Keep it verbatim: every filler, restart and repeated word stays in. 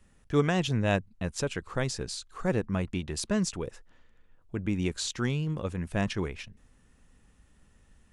To imagine that, at such a crisis, credit might be dispensed with would be the extreme of infatuation.